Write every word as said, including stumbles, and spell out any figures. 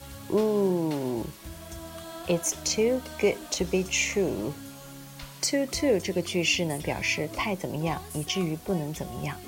Ooh, it's too good to be true. Too too 这个句式呢，表示太怎么样，以至于不能怎么样。